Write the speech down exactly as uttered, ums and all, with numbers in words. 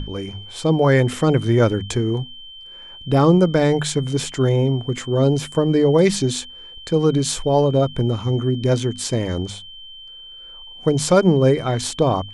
some way in front of the other two, down the banks of the stream which runs from the oasis till it is swallowed up in the hungry desert sands, when suddenly I stopped